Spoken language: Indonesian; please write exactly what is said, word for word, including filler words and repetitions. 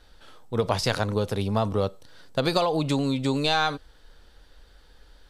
udah pasti akan gue terima, bro. Tapi kalau ujung-ujungnya